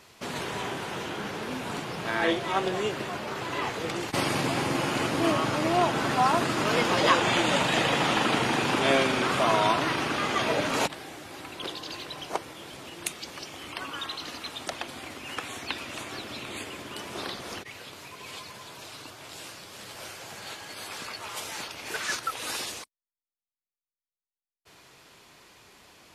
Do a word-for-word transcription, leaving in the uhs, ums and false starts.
ไอ้อันนี้หนึ่งสอง